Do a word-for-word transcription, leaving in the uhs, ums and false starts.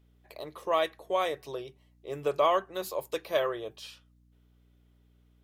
and cried quietly in the darkness of the carriage.